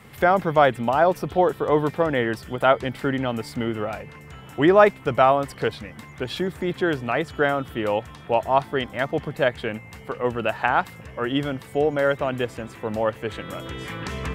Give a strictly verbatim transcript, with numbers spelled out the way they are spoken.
Found provides mild support for overpronators without intruding on the smooth ride. We liked the balanced cushioning. The shoe features nice ground feel while offering ample protection for over the half or even full marathon distance for more efficient runners.